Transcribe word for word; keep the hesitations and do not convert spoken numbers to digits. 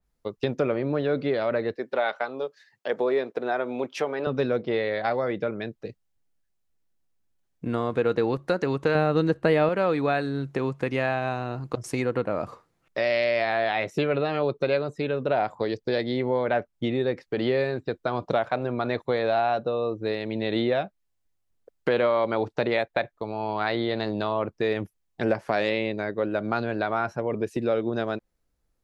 Pues siento lo mismo yo que ahora que estoy trabajando he podido entrenar mucho menos de lo que hago habitualmente. No, pero ¿te gusta? ¿Te gusta dónde estás ahora o igual te gustaría conseguir otro trabajo? Eh, a a decir verdad, me gustaría conseguir otro trabajo. Yo estoy aquí por adquirir experiencia, estamos trabajando en manejo de datos, de minería, pero me gustaría estar como ahí en el norte, en, en la faena, con las manos en la masa, por decirlo de alguna manera.